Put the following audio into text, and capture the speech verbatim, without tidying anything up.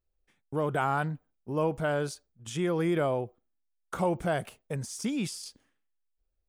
Rodon, Lopez, Giolito, Kopech, and Cease.